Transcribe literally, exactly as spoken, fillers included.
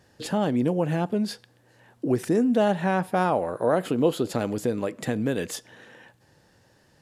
time, you know what happens? Within that half hour, or actually most of the time within like ten minutes,